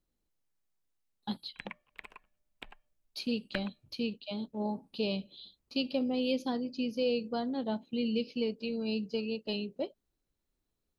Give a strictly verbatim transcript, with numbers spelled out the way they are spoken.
अच्छा, ठीक है ठीक है, ओके। ठीक है, मैं ये सारी चीजें एक बार ना रफली लिख लेती हूँ एक जगह कहीं पे।